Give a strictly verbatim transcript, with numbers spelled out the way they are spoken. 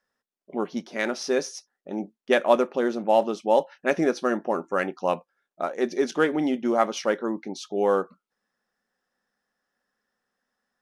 where he can assist and get other players involved as well. And I think that's very important for any club. Uh, it's, it's great when you do have a striker who can score